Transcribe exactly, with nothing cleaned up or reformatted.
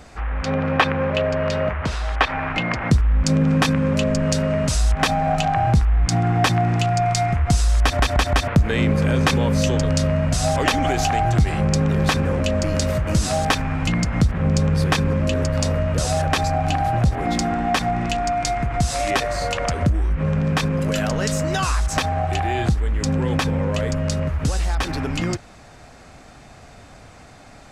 Name's Asimov Sullivan. Are you listening to me? There's no beef in there. So you wouldn't really call it bell peppers and beef now, would you? Yes, I would. Well, it's not! It is when you're broke, alright? What happened to the million...